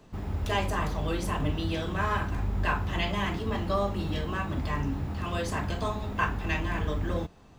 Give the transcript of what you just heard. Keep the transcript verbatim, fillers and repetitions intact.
รายจ่ายของบริษัทมันมีเยอะมากกับพนักงานที่มันก็มีเยอะมากเหมือนกันทางบริษัทก็ต้องตัดพนักงานลดลง